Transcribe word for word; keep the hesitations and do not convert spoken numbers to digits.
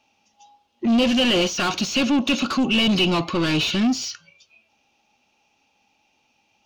Nevertheless, after several difficult lending operations,